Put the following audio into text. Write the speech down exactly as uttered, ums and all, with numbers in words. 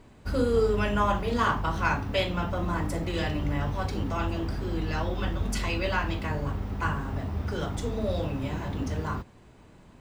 คือมันนอนไม่หลับอะค่ะเป็นมาประมาณจะเดือนหนึ่งแล้วพอถึงตอนกลางคืนแล้วมันต้องใช้เวลาในการหลับตาแบบเกือบชั่วโมงอย่างเงี้ยค่ะถึงจะหลับ